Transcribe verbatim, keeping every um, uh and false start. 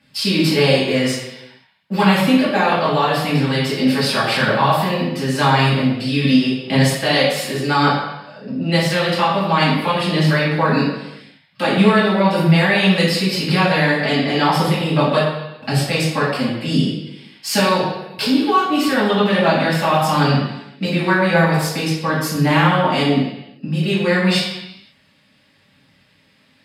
to you today is, when I think about a lot of things related to infrastructure, often design and beauty and aesthetics is not necessarily top of mind. Function is very important, but you are in the world of marrying the two together and, and also thinking about what a spaceport can be. So can you walk me through a little bit about your thoughts on maybe where we are with spaceports now and maybe where we should